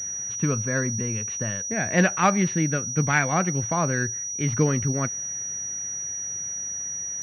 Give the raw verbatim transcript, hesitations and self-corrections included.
to a very big extent. Yeah, and obviously the, the biological father is going to want